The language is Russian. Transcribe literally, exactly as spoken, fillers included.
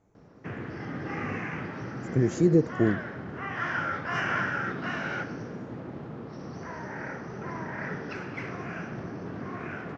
включи дэдпул